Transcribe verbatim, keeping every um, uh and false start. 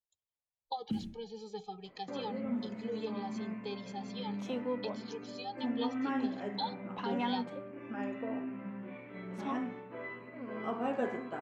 Otros procesos de fabricación incluyen la sinterización, extrusión de plásticos o doblado.